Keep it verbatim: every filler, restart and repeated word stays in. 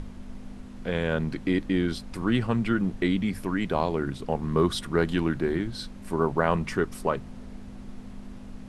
and it is three hundred eighty-three dollars on most regular days for a round-trip flight.